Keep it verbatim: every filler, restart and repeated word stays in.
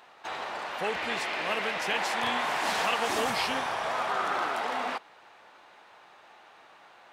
Focused, a lot of intensity, a lot of emotion.